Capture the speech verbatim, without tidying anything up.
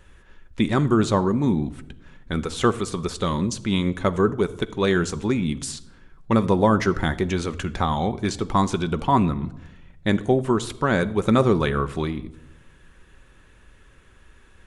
The embers are removed, and the surface of the stones being covered with thick layers of leaves, one of the larger packages of tutao is deposited upon them, and overspread with another layer of leaves.